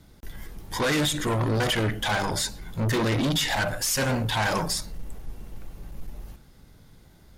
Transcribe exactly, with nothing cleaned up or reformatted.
Players draw letter tiles until they each have seven tiles.